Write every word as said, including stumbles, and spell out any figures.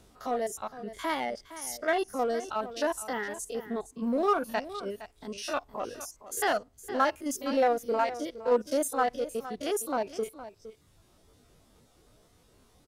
collars are compared, spray collars are just as, if not more effective than shot collars. So, like this video if you liked it, or dislike it if you disliked it.